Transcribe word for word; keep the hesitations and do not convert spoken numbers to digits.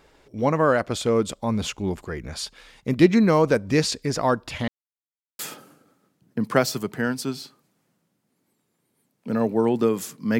one of our episodes on the School of Greatness. And did you know that this is our tenth impressive appearances in our world of mega